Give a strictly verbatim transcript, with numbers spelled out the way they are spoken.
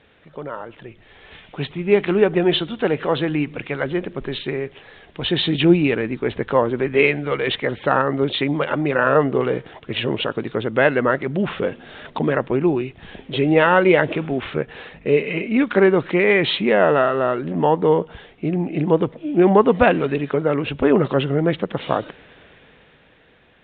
e con altri. Quest'idea che lui abbia messo tutte le cose lì perché la gente potesse, potesse gioire di queste cose, vedendole, scherzandoci, ammirandole, perché ci sono un sacco di cose belle ma anche buffe, come era poi lui, geniali e anche buffe. E, e io credo che sia la, la, il, modo, il, il modo, un modo bello di ricordare Lucio. Poi è una cosa che non è mai stata fatta.